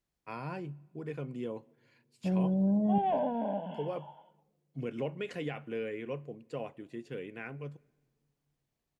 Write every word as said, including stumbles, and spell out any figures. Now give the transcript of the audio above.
อายพูดได้คำเดียวอืช็อกเพราะว่ามเหมือนรถไม่ขยับเลยรถผมจอดอยู่เฉยๆน้ำก็